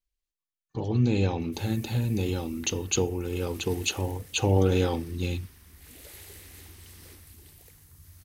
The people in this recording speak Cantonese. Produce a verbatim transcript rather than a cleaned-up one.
講你又唔聽，聽你又唔做，做你又做錯，錯你又唔認